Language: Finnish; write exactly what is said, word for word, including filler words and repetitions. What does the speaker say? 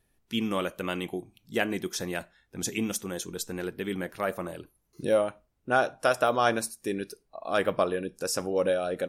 pinnoille tämän niin kuin jännityksen ja tämmöisen innostuneisuudesta näille Devil May Cry-faneille. Joo. No, tästä mainostettiin nyt aika paljon nyt tässä vuoden aikana,